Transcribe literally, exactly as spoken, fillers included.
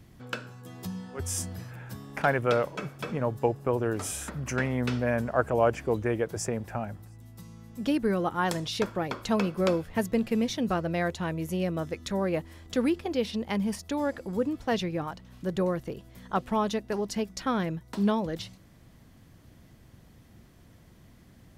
It's kind of a, you know, boat builder's dream and archaeological dig at the same time. Gabriola Island shipwright Tony Grove has been commissioned by the Maritime Museum of Victoria to recondition an historic wooden pleasure yacht, the Dorothy, a project that will take time, knowledge,